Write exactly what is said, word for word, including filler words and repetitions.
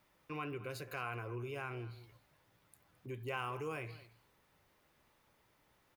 วันหยุดราชการอ่ะรู้หรือยังหยุดยาวด้วย